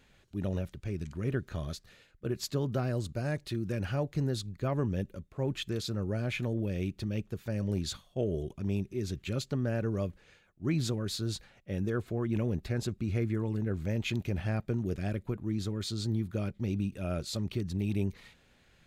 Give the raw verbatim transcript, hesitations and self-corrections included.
We don't have to pay the greater cost, but it still dials back to then how can this government approach this in a rational way to make the families whole? I mean, is it just a matter of resources and therefore, you know, intensive behavioral intervention can happen with adequate resources and you've got maybe uh, some kids needing